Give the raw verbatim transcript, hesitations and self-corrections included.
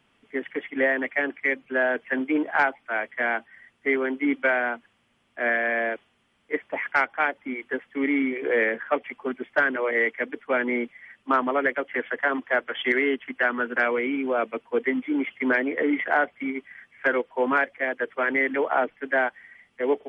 پێشکەشی لایەنەکان کرد لە چەندین ئاستا کە پەیوەندی بە استحقاقاتی دەستوری خەڵکی کوردستانەوە هەیە کە بتوانی مامەڵە لەگەڵ کێشەکان بکە بە شێوەیەکی دامەزراوەیی و بە کۆدەنجی نیشتیمانی ئەویش ئاستی سەر و کۆمارکە دەتوانێت لەو ئاستدا وەکو